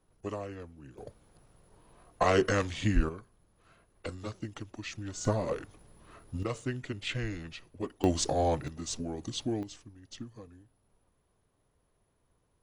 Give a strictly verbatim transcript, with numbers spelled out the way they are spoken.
But I am real. I am here, and nothing can push me aside. Nothing can change what goes on in this world. This world is for me too, honey.